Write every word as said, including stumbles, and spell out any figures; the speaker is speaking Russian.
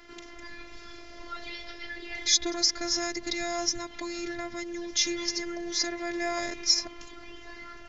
Что рассказать, грязно, пыльно, вонючий, везде мусор валяется.